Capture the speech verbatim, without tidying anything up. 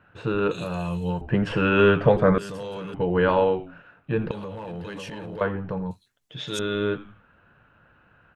是呃，我平时通常的时候，如果我要运动的话，我会去户外运动哦。就是